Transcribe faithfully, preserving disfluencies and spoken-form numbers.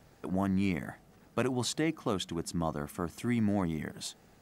one year, but it will stay close to its mother for three more years.